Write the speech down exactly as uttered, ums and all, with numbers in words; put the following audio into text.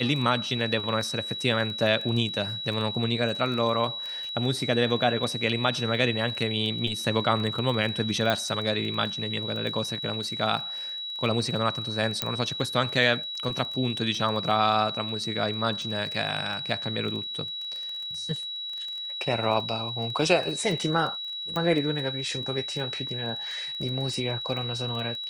e l'immagine devono essere effettivamente unite, devono comunicare tra loro, la musica deve evocare cose che l'immagine magari neanche mi, mi sta evocando in quel momento e viceversa, magari l'immagine mi evoca delle cose che la musica, con la musica non ha tanto senso, non lo so, c'è questo anche contrappunto, diciamo, tra, tra musica e immagine che, che ha cambiato tutto. Che roba comunque, cioè, senti, ma magari tu ne capisci un pochettino più di me di musica e colonna sonora.